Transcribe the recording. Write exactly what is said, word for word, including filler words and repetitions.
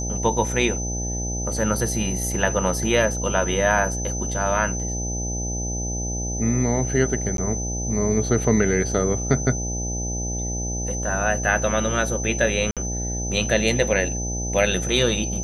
un poco frío. Entonces no sé si, si la conocías o la habías escuchado antes. No, fíjate que no. No, no soy familiarizado. Estaba, estaba tomando una sopita bien, bien caliente por el, por el frío y, y